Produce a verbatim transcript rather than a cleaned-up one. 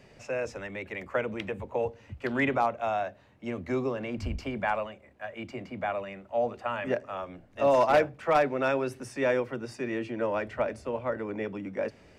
And they make it incredibly difficult. You can read about uh, you know Google and A T and T battling, uh, A T and T battling all the time. Yeah. Um, oh, yeah. I've tried when I was the C I O for the city. As you know, I tried so hard to enable you guys.